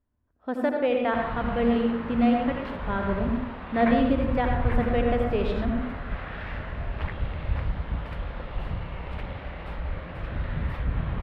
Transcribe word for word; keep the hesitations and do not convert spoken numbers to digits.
ഹൊസപ്പേട്ട ഹബ്ബള്ളി തിനൈഘട്ട് ഭാഗവും നവീകരിച്ച ഹൊസപ്പേട്ട സ്റ്റേഷനും